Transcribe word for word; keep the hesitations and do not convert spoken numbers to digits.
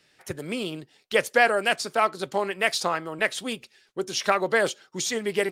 to the mean, gets better, and that's the Falcons' opponent next time or next week with the Chicago Bears, who seem to be getting